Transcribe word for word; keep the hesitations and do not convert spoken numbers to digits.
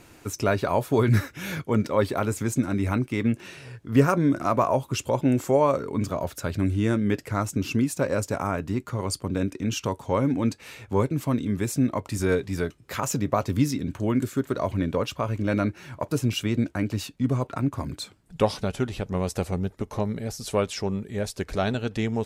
das gleich aufholen und euch alles Wissen an die Hand geben. Wir haben aber auch gesprochen vor unserer Aufzeichnung hier mit Carsten Schmiester. Er ist der A R D-Korrespondent in Stockholm und wollten von ihm wissen, ob diese, diese krasse Debatte, wie sie in Polen geführt wird, auch in den deutschsprachigen Ländern, ob das in Schweden eigentlich überhaupt ankommt. Doch, natürlich hat man was davon mitbekommen. Erstens, weil es schon erste kleinere Demos